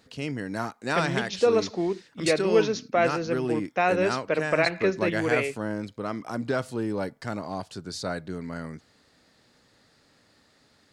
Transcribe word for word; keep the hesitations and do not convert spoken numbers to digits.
came here. Now, now I Enmig de actually, l'escut I'm hi ha dues still not espases really an envoltades per outcast, branques but de like I have llorer. friends, but I'm I'm definitely like kind of off to the side doing my own.